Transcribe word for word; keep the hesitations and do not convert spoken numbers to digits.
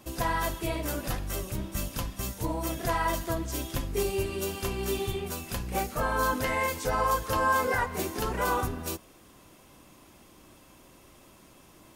Ya tiene un ratón, un ratón chiquitín, que come chocolate y turrón.